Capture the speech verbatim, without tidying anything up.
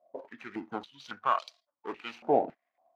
e que eu vim translucent part of this form.